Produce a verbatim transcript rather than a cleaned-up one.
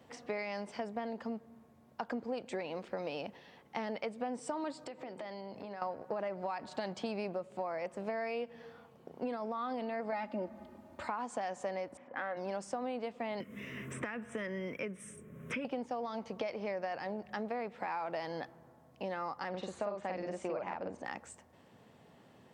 Experience has been com a complete dream for me, and it's been so much different than, you know, what I've watched on T V before. It's a very, you know, long and nerve-wracking process, and it's, um, you know, so many different steps, and it's taken so long to get here that I'm, I'm very proud, and, you know, I'm just so excited to see what happens next.